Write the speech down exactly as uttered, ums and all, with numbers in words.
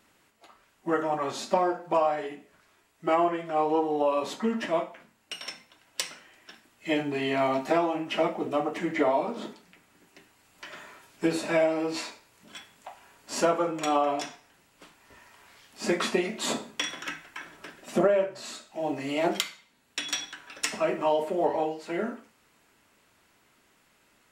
We're going to start by mounting a little uh, screw chuck in the uh, Talon chuck with number two jaws. This has seven uh, sixteenths threads on the end. Tighten all four holes here.